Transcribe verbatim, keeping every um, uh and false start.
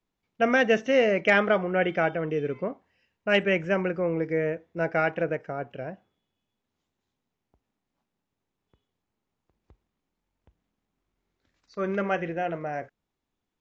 நம்ம just camera முன்னாடி காட்ட வேண்டியது இருக்கும். நான் இப்போ எக்ஸாம்பிளுக்கு உங்களுக்கு நான் காட்டுறதை காட்டுறேன். ஸோ இந்த மாதிரி தான் நம்ம